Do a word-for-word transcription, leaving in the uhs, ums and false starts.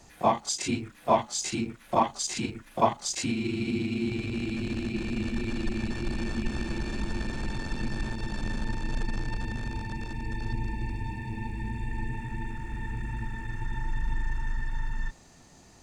Fox T, Fox T, Fox T, Fox T.